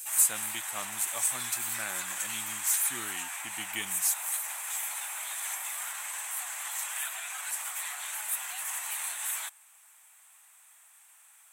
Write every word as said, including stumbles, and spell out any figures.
Sam becomes a hunted man, and in his fury he begins.